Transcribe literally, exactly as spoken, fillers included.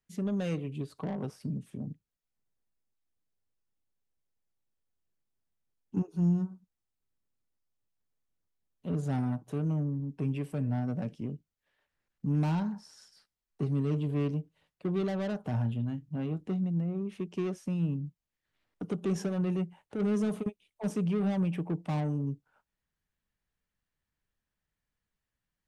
ensino médio de escola, assim, o filme. Uhum, exato, eu não entendi foi nada daquilo. Mas terminei de ver ele, que eu vi ele agora à tarde, né? Aí eu terminei e fiquei assim, eu tô pensando nele, talvez é um filme que conseguiu realmente ocupar um.